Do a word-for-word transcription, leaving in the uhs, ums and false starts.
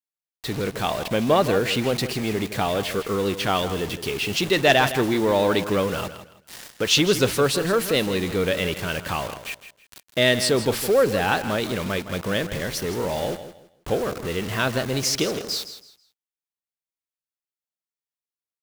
to go to college. My mother, she went to community college for early childhood education. She did that after we were already grown up. But she was the first in her family to go to any kind of college. And so before that, my, you know, my, my grandparents, they were all poor. They didn't have that many skills.